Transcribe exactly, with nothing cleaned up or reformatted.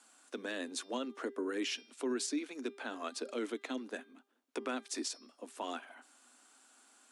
The man's one preparation for receiving the power to overcome them, the baptism of fire.